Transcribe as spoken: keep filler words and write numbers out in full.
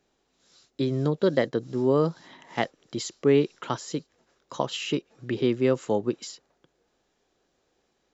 it noted that the duo had displayed classic courtship behaviour for weeks